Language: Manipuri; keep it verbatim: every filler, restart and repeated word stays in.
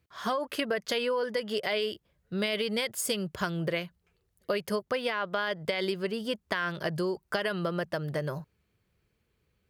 ꯍꯧꯈꯤꯕ ꯆꯌꯣꯜꯗꯒꯤ ꯑꯩ ꯃꯦꯔꯤꯅꯦꯠꯁꯤꯡ ꯐꯪꯗ꯭ꯔꯦ, ꯑꯣꯏꯊꯣꯛꯄ ꯌꯥꯕ ꯗꯦꯂꯤꯕꯔꯤꯒꯤ ꯇꯥꯡ ꯑꯗꯨ ꯀꯔꯝꯕ ꯃꯇꯝꯗꯅꯣ?